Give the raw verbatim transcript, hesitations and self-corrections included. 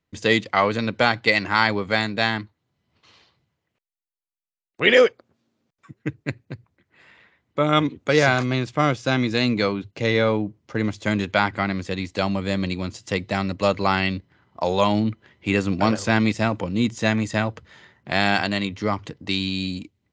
stage, I was in the back getting high with Van Damme. We do it. but um, but yeah, I mean, as far as Sami Zayn goes, K O pretty much turned his back on him and said he's done with him and he wants to take down the Bloodline alone. He doesn't want Sami's help or need Sami's help. Uh, and then he dropped the